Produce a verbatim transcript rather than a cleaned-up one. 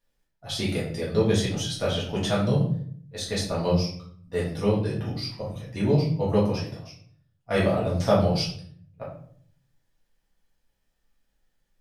Así que entiendo que si nos estás escuchando es que estamos dentro de tus objetivos o propósitos. Ahí va, lanzamos